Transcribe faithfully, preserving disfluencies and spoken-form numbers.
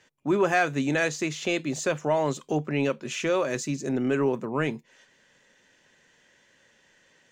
We will have the United States Champion Seth Rollins opening up the show as he's in the middle of the ring.